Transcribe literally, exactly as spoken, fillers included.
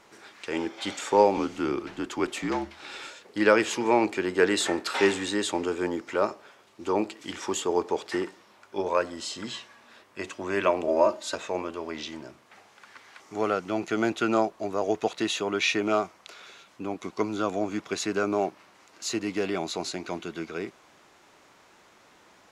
qui a une petite forme de, de toiture. Il arrive souvent que les galets sont très usés, sont devenus plats, donc il faut se reporter au rail ici et trouver l'endroit, sa forme d'origine. Voilà, donc maintenant on va reporter sur le schéma. Donc comme nous avons vu précédemment, c'est des galets en cent cinquante degrés.